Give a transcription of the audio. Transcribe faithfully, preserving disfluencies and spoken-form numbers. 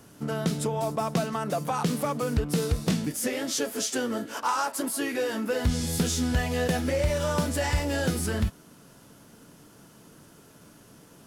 Tor, Babelmann, da warten Verbündete. Wir zählen Schiffe, Stimmen, Atemzüge im Wind, zwischen Enge der Meere und engen Sinn.